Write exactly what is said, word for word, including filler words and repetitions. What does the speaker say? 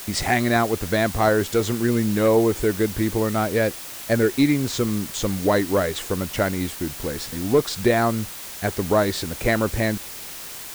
He's hanging out with the vampires, doesn't really know if they're good people or not yet. And they're eating some, some white rice from a Chinese food place. And he looks down at the rice, and the camera pans